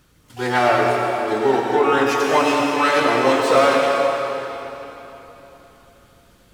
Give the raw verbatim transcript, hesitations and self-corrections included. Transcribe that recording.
They have a little quarter inch twenty thread on one side